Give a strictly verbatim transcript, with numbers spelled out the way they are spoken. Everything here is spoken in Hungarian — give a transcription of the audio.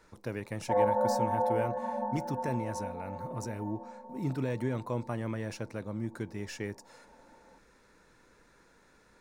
A tevékenységének köszönhetően mit tud tenni ez ellen az é u? Indul egy olyan kampány, amely esetleg a működését